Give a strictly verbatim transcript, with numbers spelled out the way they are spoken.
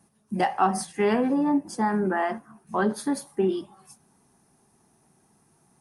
The Australian Chamber also speaks.